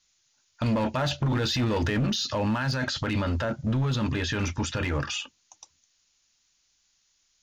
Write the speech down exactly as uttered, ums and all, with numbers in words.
Amb el pas progressiu del temps, el mas ha experimentat dues ampliacions posteriors.